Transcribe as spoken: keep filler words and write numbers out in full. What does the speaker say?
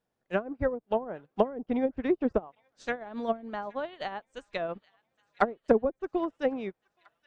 And I'm here with Lauren. Lauren, can you introduce yourself? Sure, I'm Lauren Malhoit at Cisco. All right, so what's the coolest thing you've